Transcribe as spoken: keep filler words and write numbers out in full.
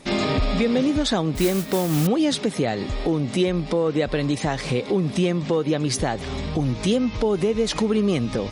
Bienvenidos a un tiempo muy especial, un tiempo de aprendizaje, un tiempo de amistad, un tiempo de descubrimiento.